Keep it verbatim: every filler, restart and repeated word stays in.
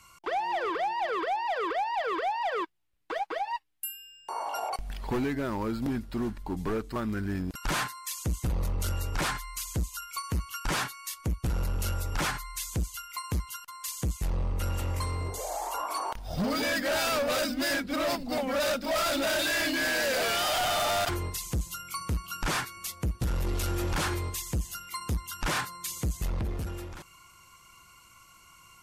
Хулиган, возьми трубку, братва на линии. Хулиган, возьми трубку, братва на линии.